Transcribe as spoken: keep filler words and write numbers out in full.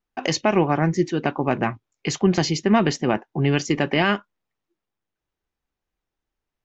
esparru garrantzitsuetako bat da, hezkuntza sistema beste bat, unibertsitatea...